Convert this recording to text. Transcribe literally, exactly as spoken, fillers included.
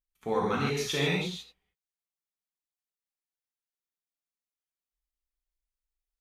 For money exchange,